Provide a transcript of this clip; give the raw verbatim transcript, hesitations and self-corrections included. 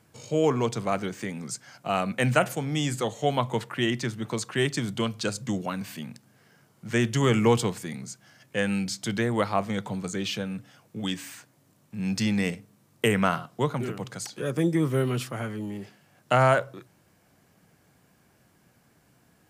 whole lot of other things. Um, and that for me is the hallmark of creatives, because creatives don't just do one thing. They do a lot of things. And today we're having a conversation with Ndine Emma. Welcome yeah. to the podcast. Yeah, thank you very much for having me. Uh,